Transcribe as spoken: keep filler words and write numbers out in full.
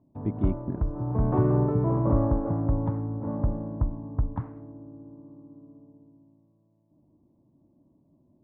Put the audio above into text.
begegnest.